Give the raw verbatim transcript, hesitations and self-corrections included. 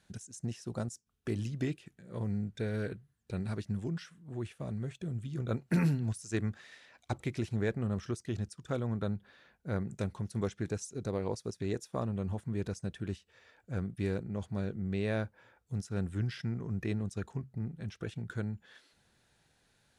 Das ist nicht so ganz beliebig und äh, dann habe ich einen Wunsch, wo ich fahren möchte und wie und dann muss das eben abgeglichen werden und am Schluss kriege ich eine Zuteilung und dann, ähm, dann kommt zum Beispiel das dabei raus, was wir jetzt fahren und dann hoffen wir, dass natürlich ähm, wir nochmal mehr unseren Wünschen und denen unserer Kunden entsprechen können.